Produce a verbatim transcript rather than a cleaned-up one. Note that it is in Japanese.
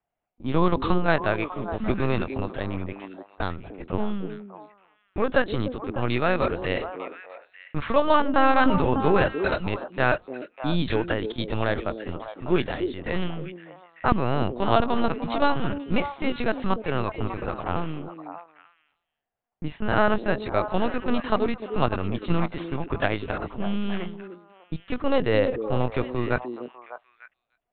いろいろ考えた挙句ごきょくめのこのタイミングで来たんだけど、うん、俺たちにとってこのリバイバルで、フロムアンダーランドをどうやったらめっちゃいい状態で聴いてもらえるかっていうのがすごい大事で、うん、多分このアルバムの中で一番メッセージが詰まってるのがこの曲だから、うん、リスナーの人たちがこの曲にたどり着くまでの道のりってすごく大事だなと思うんですね。いっきょくめでこの曲が